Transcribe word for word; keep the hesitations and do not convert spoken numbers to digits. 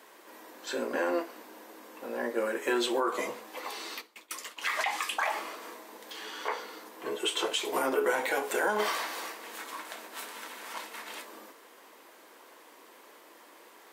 Zoom in, and there you go, it is working. And just touch the lather back up there.